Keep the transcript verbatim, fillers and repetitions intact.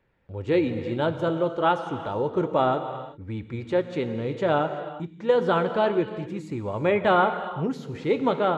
म्हज्या इंजिनांत जाल्लो त्रास सुटावो करपाक व्ही. पी. च्या चेन्नयच्या इतल्या जाणकार व्यक्तीची सेवा मेळटा म्हूण सुशेग म्हाका.